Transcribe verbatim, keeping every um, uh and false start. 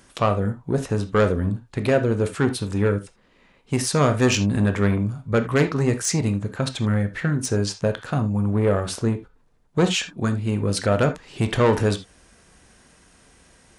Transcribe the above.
Father, with his brethren, to gather the fruits of the earth, he saw a vision in a dream, but greatly exceeding the customary appearances that come when we are asleep, which, when he was got up, he told his